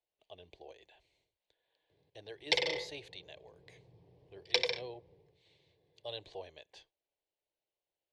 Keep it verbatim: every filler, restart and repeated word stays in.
unemployed. And there is no safety network. There is no unemployment